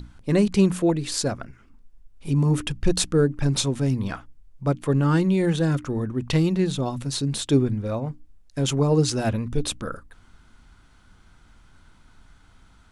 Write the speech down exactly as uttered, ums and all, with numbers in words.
In eighteen forty-seven, he moved to Pittsburgh, Pennsylvania, but for nine years afterward retained his office in Steubenville, as well as that in Pittsburgh.